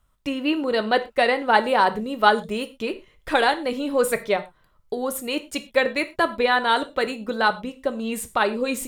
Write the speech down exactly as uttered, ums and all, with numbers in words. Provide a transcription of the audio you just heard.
TV ਮੁਰੰਮਤ ਕਰਨ ਵਾਲੇ ਆਦਮੀ ਵੱਲ ਦੇਖ ਕੇ ਖੜ੍ਹਾ ਨਹੀਂ ਹੋ ਸਕਿਆ। ਉਸ ਨੇ ਚਿੱਕੜ ਦੇ ਧੱਬਿਆਂ ਨਾਲ ਭਰੀ ਗੁਲਾਬੀ ਕਮੀਜ਼ ਪਾਈ ਹੋਈ ਸੀ।